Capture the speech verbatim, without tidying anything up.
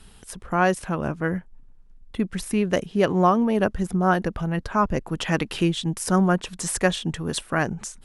surprised, however, to perceive that he had long made up his mind upon a topic which had occasioned so much of discussion to his friends.